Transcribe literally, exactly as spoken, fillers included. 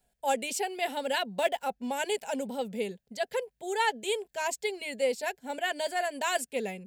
ऑडिशनमे हमरा बड्ड अपमानित अनुभव भेल जखन पूरा दिन कास्टिंग निर्देशक हमरा नजरअंदाज कयलनि।